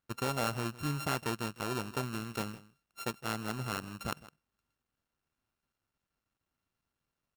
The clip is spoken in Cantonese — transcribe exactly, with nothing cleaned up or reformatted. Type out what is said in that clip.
或者我去尖沙咀定九龍公園仲食晏飲下午茶。